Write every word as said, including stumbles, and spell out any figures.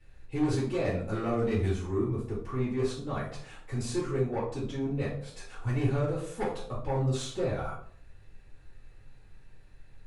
He was again alone in his room of the previous night, considering what to do next, when he heard a foot upon the stair.